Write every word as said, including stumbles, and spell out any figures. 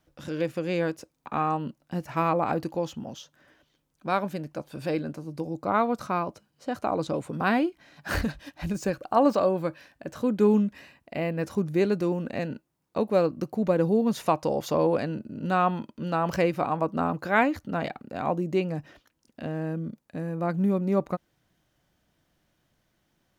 gerefereerd aan het halen uit de kosmos. Waarom vind ik dat vervelend dat het door elkaar wordt gehaald? Het zegt alles over mij. En het zegt alles over het goed doen en het goed willen doen. En ook wel de koe bij de horens vatten of zo. En naam, naam geven aan wat naam krijgt. Nou ja, al die dingen um, uh, waar ik nu opnieuw op kan.